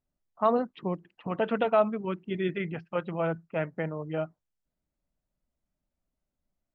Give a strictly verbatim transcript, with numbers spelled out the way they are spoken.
हाँ मतलब छोट छोटा छोटा काम भी बहुत किए थे, जैसे कि स्वच्छ भारत कैंपेन हो गया।